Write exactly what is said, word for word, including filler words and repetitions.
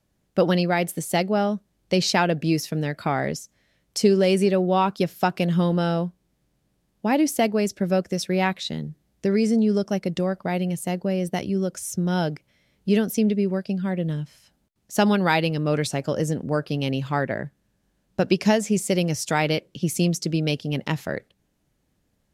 But when he rides the Segwell, they shout abuse from their cars. Too lazy to walk, you fucking homo. Why do Segways provoke this reaction? The reason you look like a dork riding a Segway is that you look smug. You don't seem to be working hard enough. Someone riding a motorcycle isn't working any harder. But because he's sitting astride it, he seems to be making an effort.